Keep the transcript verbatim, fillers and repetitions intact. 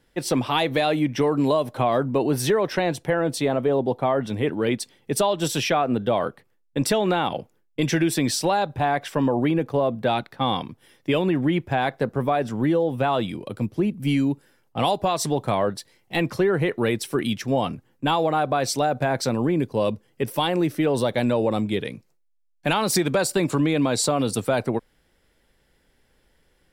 Get some high-value Jordan Love card, but with zero transparency on available cards and hit rates, it's all just a shot in the dark. Until now, introducing Slab Packs from arena club dot com, the only repack that provides real value, a complete view on all possible cards, and clear hit rates for each one. Now when I buy Slab Packs on Arena Club, it finally feels like I know what I'm getting. And honestly, the best thing for me and my son is the fact that we're